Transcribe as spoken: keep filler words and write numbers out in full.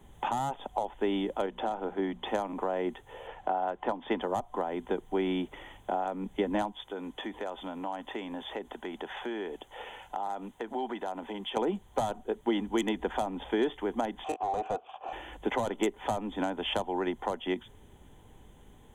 part of the Otahuhu town grade, uh, town centre upgrade that we um, announced in two thousand nineteen has had to be deferred. Um, it will be done eventually, but it, we we need the funds first. We've made several efforts to try to get funds, you know, the shovel-ready projects,